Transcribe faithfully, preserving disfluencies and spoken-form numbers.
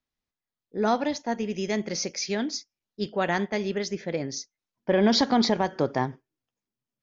L'obra està dividida en tres seccions i quaranta llibres diferents, però no s'ha conservat tota.